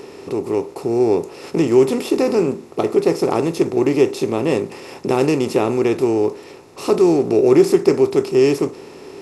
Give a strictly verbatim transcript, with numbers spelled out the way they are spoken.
도 그렇고. 근데 요즘 시대는 마이클 잭슨 아는지 모르겠지만은 나는 이제 아무래도 하도 뭐 어렸을 때부터 계속